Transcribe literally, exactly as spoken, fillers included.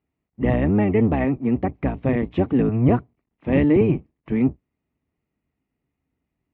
để mang đến bạn những tách cà phê chất lượng nhất. Phê ly, truyện